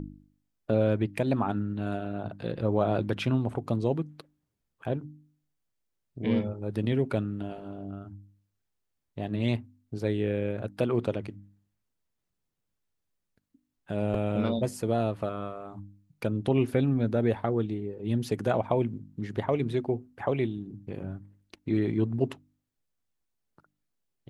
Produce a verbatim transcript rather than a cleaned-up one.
آه بيتكلم عن آه هو الباتشينو المفروض كان ضابط حلو، امم ودينيرو كان آه يعني ايه زي آه، قتال قتلة كده. آه تمام. بس بقى ف كان طول الفيلم ده بيحاول ي- يمسك ده، او حاول مش بيحاول يمسكه، بيحاول ي- ي- يضبطه.